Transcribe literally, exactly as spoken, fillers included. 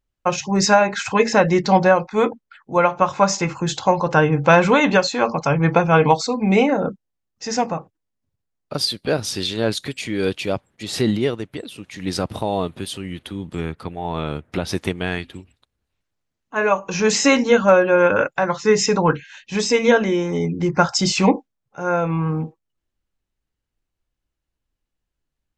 Enfin, je trouvais ça, je trouvais que ça détendait un peu. Ou alors parfois c'était frustrant quand t'arrivais pas à jouer, bien sûr, quand t'arrivais pas à faire les morceaux, mais euh, c'est sympa. Ah super, c'est génial. Est-ce que tu, euh, tu as, tu sais lire des pièces ou tu les apprends un peu sur YouTube, euh, comment euh, placer tes mains et tout? Alors, je sais lire euh, le. Alors c'est c'est drôle. Je sais lire les les partitions. Euh,